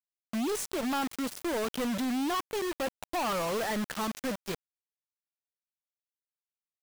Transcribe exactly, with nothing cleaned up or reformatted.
Mister Montresor can do nothing but quarrel and contradict.